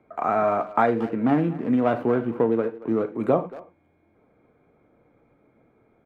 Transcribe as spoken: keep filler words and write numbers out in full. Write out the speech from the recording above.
Uh, Isaac and Manny, any last words before we let we let we go?